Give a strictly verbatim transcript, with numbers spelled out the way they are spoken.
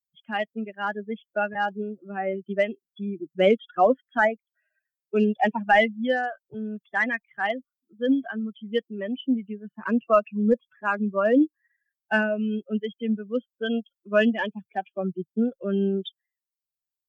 Möglichkeiten gerade sichtbar werden, weil die Welt, die Welt drauf zeigt und einfach weil wir ein kleiner Kreis sind an motivierten Menschen, die diese Verantwortung mittragen wollen ähm, und sich dem bewusst sind, wollen wir einfach Plattform bieten und